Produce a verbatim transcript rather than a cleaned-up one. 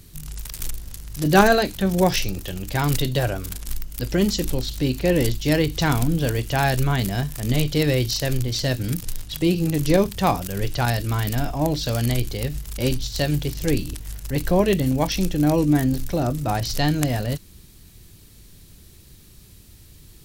The dialect of Washington, County Durham. The principal speaker is Jerry Towns, a retired miner, a native, aged seventy-seven, speaking to Joe Todd, a retired miner, also a native, aged seventy-three, recorded in Washington Old Men's Club by Stanley Ellis.